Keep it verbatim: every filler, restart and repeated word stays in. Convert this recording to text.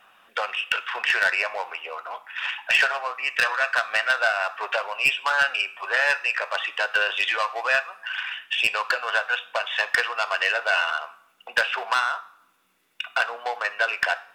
doncs funcionaria molt millor, no? Això no vol dir treure cap mena de protagonisme, ni poder, ni capacitat de decisió al govern, sinó que nosaltres pensem que és una manera de, de sumar en un moment delicat